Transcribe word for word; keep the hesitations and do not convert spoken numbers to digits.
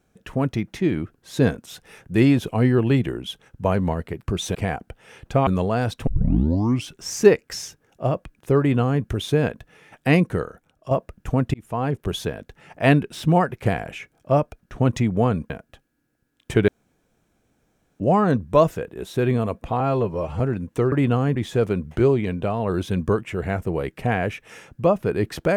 twenty-two cents. These are your leaders by market percent cap. Top in the last twenty years, six, up thirty-nine percent. Anchor, up twenty-five percent. And Smart Cash, up twenty-one percent. Today, Warren Buffett is sitting on a pile of one hundred thirty-nine point seven billion dollars in Berkshire Hathaway cash. Buffett expects